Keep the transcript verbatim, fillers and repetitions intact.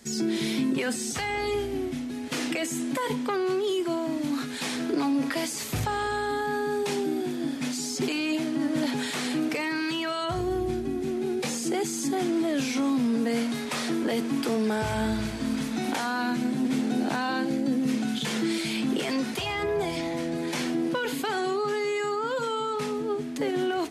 Yo sé que estar conmigo nunca es fácil, que mi voz es el derrumbe de tu mar. Y entiende, por favor, yo te lo